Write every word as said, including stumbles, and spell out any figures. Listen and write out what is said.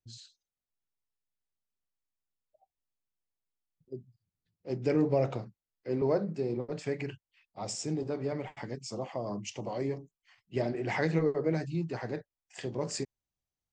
اداله البركه. الواد الواد فاجر على السن ده، بيعمل حاجات صراحه مش طبيعيه. يعني الحاجات اللي هو بيعملها دي دي حاجات خبرات